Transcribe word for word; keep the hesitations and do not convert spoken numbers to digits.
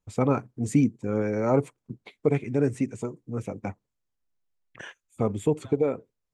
بس انا نسيت، آه، عارف، فرق ان انا نسيت اصلا إن انا سالتها، فبالصدفه كده.